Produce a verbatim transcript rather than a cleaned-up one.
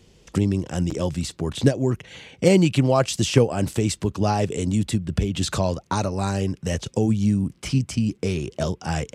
Streaming on the L V Sports Network. And you can watch the show on Facebook Live and YouTube. The page is called Outta Line. That's O U T T A L I